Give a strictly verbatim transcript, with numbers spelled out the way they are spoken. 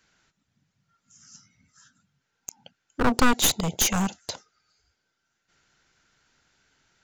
удачный чарт